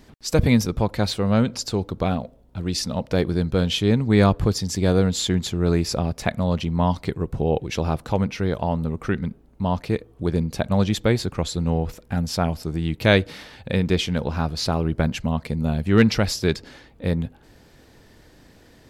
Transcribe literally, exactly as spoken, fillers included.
Stepping into the podcast for a moment to talk about a recent update within Burns Sheehan, we are putting together and soon to release our technology market report, which will have commentary on the recruitment market within technology space across the north and south of the U K. In addition, it will have a salary benchmark in there. If you're interested in